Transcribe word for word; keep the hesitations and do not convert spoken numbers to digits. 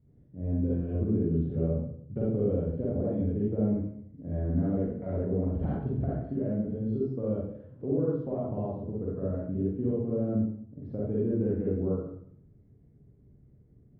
And then I really was uh, built a kept lightning the big gun, and now I gotta go on a back to back to Edmonton. It's just the, the worst spot possible to put the crack. You feel for them, except they did their good work.